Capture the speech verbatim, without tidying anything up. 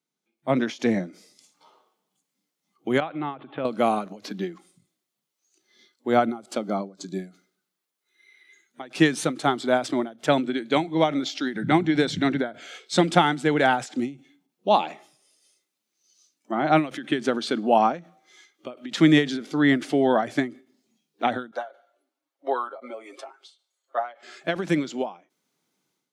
understand. We ought not to tell God what to do. We ought not to tell God what to do. My kids sometimes would ask me when I tell them to do, don't go out in the street, or don't do this, or don't do that. Sometimes they would ask me, why? Right? I don't know if your kids ever said why, but between the ages of three and four, I think I heard that word a million times. Right? Everything was why.